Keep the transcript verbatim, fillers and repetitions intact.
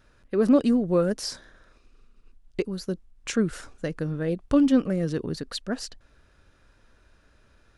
It was not your words. It was the truth they conveyed, pungently as it was expressed.